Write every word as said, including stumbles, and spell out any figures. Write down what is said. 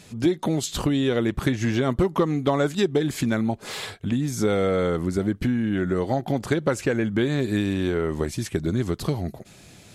déconstruire les préjugés, un peu comme dans La vie est belle finalement. Lise, euh, vous avez pu le rencontrer, Pascal Elbé, et euh, voici ce qu'a donné votre rencontre.